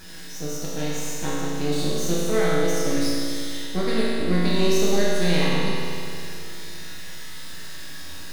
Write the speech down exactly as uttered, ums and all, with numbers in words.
So suffice complication. So for our listeners, we're gonna we're gonna use the word van.